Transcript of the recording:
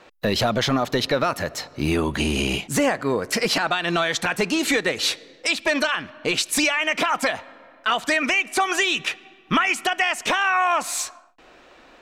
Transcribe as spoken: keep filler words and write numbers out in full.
Ich habe schon auf dich gewartet, Yugi. Sehr gut. Ich habe eine neue Strategie für dich. Ich bin dran. Ich ziehe eine Karte. Auf dem Weg zum Sieg. Meister des Chaos!